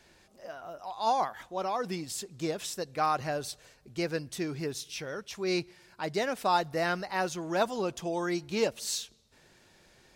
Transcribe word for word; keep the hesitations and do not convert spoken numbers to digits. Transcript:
uh, are. What are these gifts that God has given to His church? We identified them as revelatory gifts.